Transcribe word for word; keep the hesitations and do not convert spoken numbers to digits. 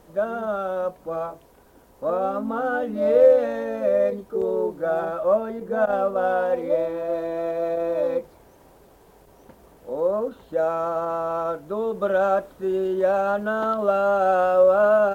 Gapa помаленьку ой говорить. О, сяду, братцы, я на лавочку.